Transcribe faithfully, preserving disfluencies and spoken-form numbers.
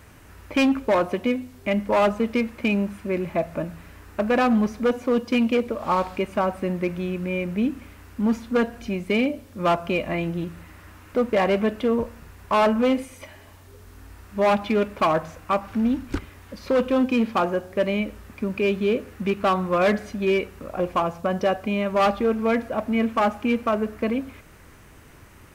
Think positive and positive things will happen. अगर आप मुस्बत सोचेंगे तो आपके साथ ज़िंदगी में भी मुस्बत चीज़ें वाक़ई आएंगी। तो प्यारे बच्चों, ऑलवेज वॉच योर थॉट्स, अपनी सोचों की हिफाजत करें, क्योंकि ये बिकम वर्ड्स, ये अल्फाज बन जाते हैं। वॉच योर वर्ड्स, अपने अल्फाज की हिफाजत करें।